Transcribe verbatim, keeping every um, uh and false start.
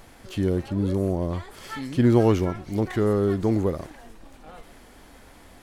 qui, euh, qui, nous, ont, euh, mmh. qui nous ont rejoints. Donc, euh, donc voilà.